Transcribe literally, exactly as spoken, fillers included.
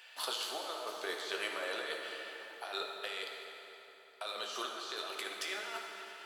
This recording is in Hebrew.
חשבו בהקשרים האלה על המשולש של ארגנטינה